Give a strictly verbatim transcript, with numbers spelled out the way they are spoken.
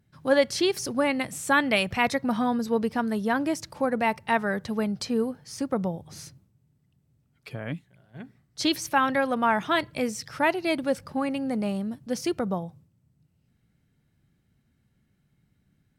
Will the Chiefs win Sunday? Patrick Mahomes will become the youngest quarterback ever to win two Super Bowls. Okay. okay. Chiefs founder Lamar Hunt is credited with coining the name the Super Bowl.